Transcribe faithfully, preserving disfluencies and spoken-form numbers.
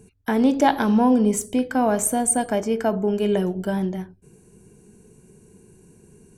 Anita Among ni spika wa sasa katika bunge la Uganda.